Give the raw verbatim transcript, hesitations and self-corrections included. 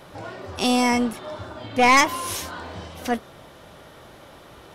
and Beth